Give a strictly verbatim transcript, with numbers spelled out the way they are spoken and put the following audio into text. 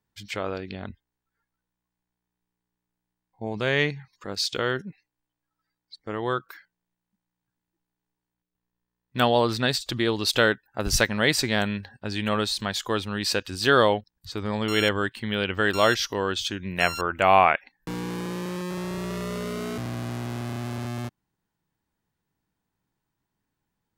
Should try that again. Hold A, press start. This better work. Now, while it's nice to be able to start at the second race again, as you notice, my score has been reset to zero, so the only way to ever accumulate a very large score is to never die.